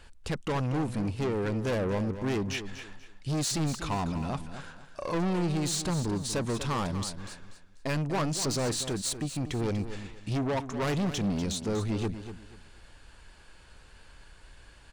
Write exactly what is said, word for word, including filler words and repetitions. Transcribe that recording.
kept on moving here and there on the bridge. He seemed calm enough, only he stumbled several times, and once, as I stood speaking to him, he walked right into me as though he had